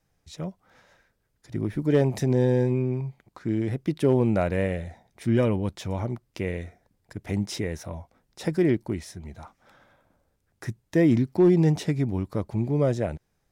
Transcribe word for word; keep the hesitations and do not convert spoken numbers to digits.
그렇죠? 그리고 휴 그랜트는 그 햇빛 좋은 날에 줄리아 로버츠와 함께 그 벤치에서 책을 읽고 있습니다. 그때 읽고 있는 책이 뭘까 궁금하지 않아요?